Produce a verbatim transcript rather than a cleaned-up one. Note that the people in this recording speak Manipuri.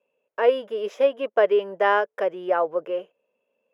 ꯑꯩꯒꯤ ꯏꯁꯩꯒꯤ ꯄꯔꯦꯡꯗ ꯀꯔꯤ ꯌꯥꯎꯕꯒꯦ?